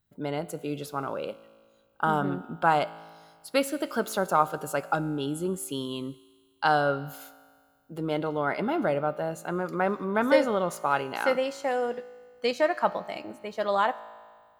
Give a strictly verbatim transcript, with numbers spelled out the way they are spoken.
minutes if you just want to wait. Um, mm-hmm. But so basically the clip starts off with this like amazing scene of the Mandalorian. Am I right about this? I'm my memory so, is a little spotty now. So they showed they showed a couple things. They showed a lot of